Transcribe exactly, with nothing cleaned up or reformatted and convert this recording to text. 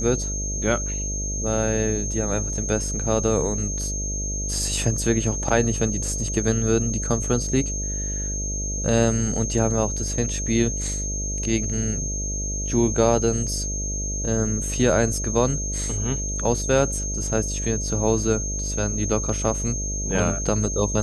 wird. Ja. Weil die haben einfach den besten Kader und ich fände es wirklich auch peinlich, wenn die das nicht gewinnen würden, die Conference League. Ähm, und die haben ja auch das Hinspiel gegen Jewel Gardens ähm, vier eins gewonnen, mhm. auswärts. Das heißt, ich spiele jetzt zu Hause, das werden die locker schaffen. Ja. Und damit auch